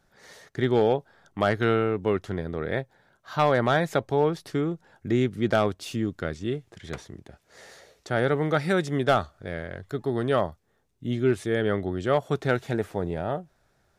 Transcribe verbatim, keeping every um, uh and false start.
그리고 마이클 볼튼의 노래 How am I supposed to live without you까지 들으셨습니다. 자, 여러분과 헤어집니다. 네, 끝곡은요, 이글스의 명곡이죠. 호텔 캘리포니아.